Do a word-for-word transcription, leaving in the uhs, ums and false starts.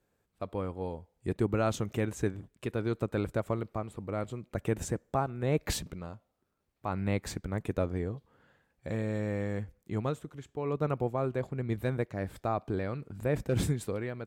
θα πω εγώ. Γιατί ο Μπράνσον κέρδισε και τα δύο τα τελευταία φάουλ πάνω στον Μπράνσον. Τα κέρδισε πανέξυπνα. Πανέξυπνα και τα δύο. Ε, οι ομάδες του Chris Paul όταν αποβάλλεται έχουν μηδέν δεκαεπτά πλέον. Δεύτερο στην ιστορία με